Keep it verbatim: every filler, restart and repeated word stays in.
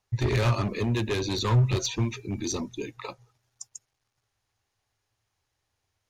er am Ende der Saison Platz fünf im Gesamtweltcup.